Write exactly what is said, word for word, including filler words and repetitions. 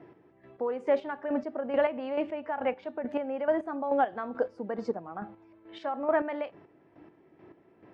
Police station ആക്രമിച്ച പ്രതികളെ ഡിവൈഎഫ്ഐക്കാർ രക്ഷപ്പെടുത്തിയ നിരവധി സംഭവങ്ങൾ നമുക്ക് സുപരിചിതമാണ്. Shoranur M L A